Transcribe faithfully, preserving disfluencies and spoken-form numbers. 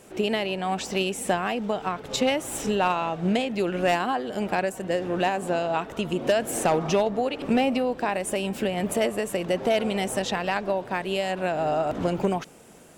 Tinerii noștri să aibă acces la mediul real în care se derulează activități sau joburi, mediul care să influențeze, să-i determine să-și aleagă o carieră în cunoștință.